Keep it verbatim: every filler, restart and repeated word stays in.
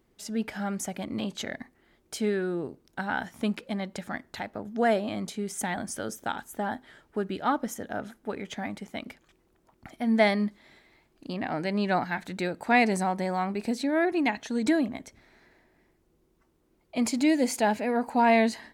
to become second nature, to uh, think in a different type of way and to silence those thoughts that would be opposite of what you're trying to think. And then, you know, then you don't have to do it quiet as all day long because you're already naturally doing it. And to do this stuff, it requires